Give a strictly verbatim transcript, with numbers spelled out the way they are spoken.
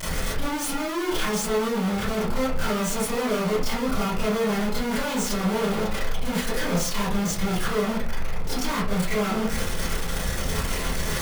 As long as the Newport Court closes the road at ten o'clock every night and Drysdale Road, if the coast happens to be clear, to tap of drum.